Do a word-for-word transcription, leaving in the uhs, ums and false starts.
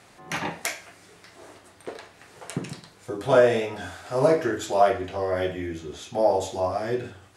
For playing electric slide guitar, I'd use a small slide